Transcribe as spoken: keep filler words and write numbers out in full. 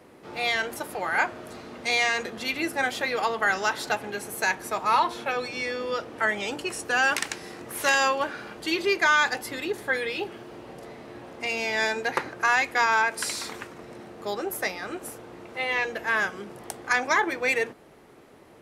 and Sephora. And Gigi's going to show you all of our Lush stuff in just a sec, so I'll show you our Yankee stuff. So Gigi got a Tutti Frutti, and I got Golden Sands, and um, I'm glad we waited.